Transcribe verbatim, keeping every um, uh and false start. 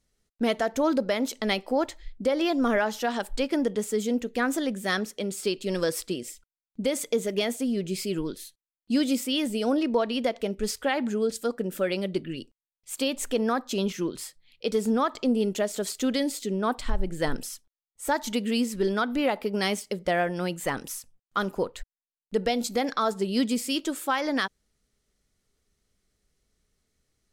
Mehta told the bench, and I quote, "Delhi and Maharashtra have taken the decision to cancel exams in state universities. This is against the U G C rules. U G C is the only body that can prescribe rules for conferring a degree. States cannot change rules. It is not in the interest of students to not have exams. Such degrees will not be recognized if there are no exams." Unquote. The bench then asked the U G C to file an application